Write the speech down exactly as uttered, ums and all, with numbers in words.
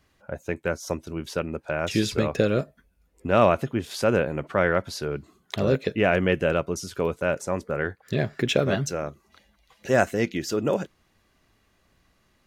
I think that's something we've said in the past. Did you just so. make that up? No, I think we've said it in a prior episode. I like it. Yeah, I made that up. Let's just go with that. Sounds better. Yeah, good job, but, man. Uh, yeah, thank you. So no,